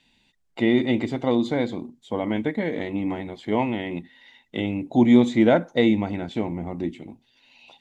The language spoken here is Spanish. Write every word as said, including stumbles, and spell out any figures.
¿Qué, en qué se traduce eso? Solamente que en imaginación, en, en curiosidad e imaginación, mejor dicho, ¿no?